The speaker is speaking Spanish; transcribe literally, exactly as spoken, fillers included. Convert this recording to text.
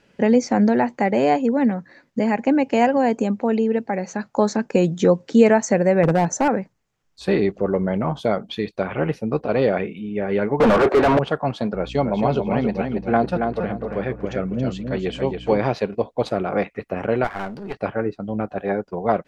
realizando las tareas y bueno, dejar que me quede algo de tiempo libre para esas cosas que yo quiero hacer de verdad, ¿sabes? Sí, por lo menos, o sea, si estás realizando tareas y hay algo que no requiere mucha concentración, vamos a suponer, mientras tú planchas, tú, por ejemplo, puedes escuchar música y eso puedes hacer dos cosas a la vez, te estás relajando y estás realizando una tarea de tu hogar.